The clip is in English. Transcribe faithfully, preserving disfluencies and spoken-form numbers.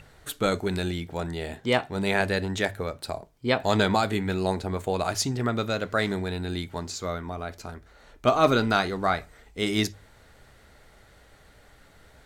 Wolfsburg win the league one year. Yeah. When they had Edin Dzeko up top. Yep. Oh no, it might have even been a long time before that. I seem to remember Werder Bremen winning the league once as well in my lifetime. But other than that, you're right. It is